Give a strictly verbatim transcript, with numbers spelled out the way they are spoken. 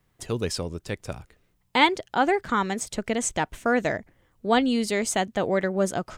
Till they saw the TikTok. And other comments took it a step further. One user said the order was a